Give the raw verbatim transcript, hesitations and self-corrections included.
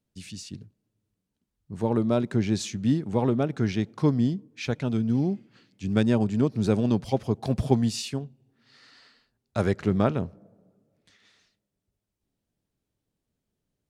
difficile. Voir le mal que j'ai subi, voir le mal que j'ai commis, chacun de nous, d'une manière ou d'une autre, nous avons nos propres compromissions avec le mal.